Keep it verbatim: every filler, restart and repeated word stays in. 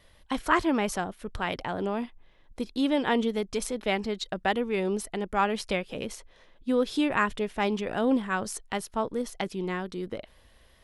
"I flatter myself," replied Elinor, "that even under the disadvantage of better rooms and a broader staircase, you will hereafter find your own house as faultless as you now do this."